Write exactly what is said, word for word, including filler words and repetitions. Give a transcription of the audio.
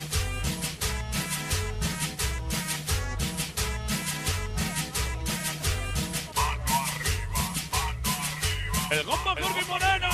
El gomba Curvy Moreno.